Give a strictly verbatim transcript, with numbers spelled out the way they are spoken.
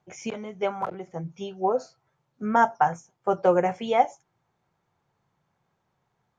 colecciones de muebles antiguos, mapas, fotografías